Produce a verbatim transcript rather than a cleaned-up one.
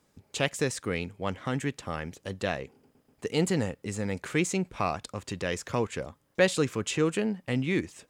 checks their screen one hundred times a day. The internet is an increasing part of today's culture, especially for children and youth.